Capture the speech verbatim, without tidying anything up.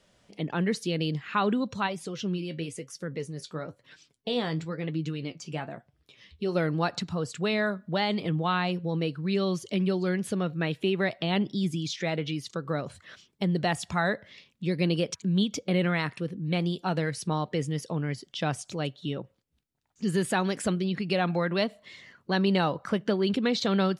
and understanding how to apply social media basics for business growth. And we're going to be doing it together. You'll learn what to post where, when, and why. We'll make reels, and you'll learn some of my favorite and easy strategies for growth. And the best part, you're going to get to meet and interact with many other small business owners just like you. Does this sound like something you could get on board with? Let me know. Click the link in my show notes